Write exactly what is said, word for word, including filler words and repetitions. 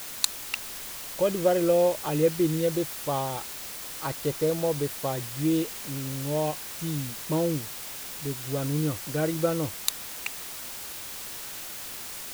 Côte d'Ivoire lo ali beni be fa atete mo be fa due no ti pon be guanunyo garibano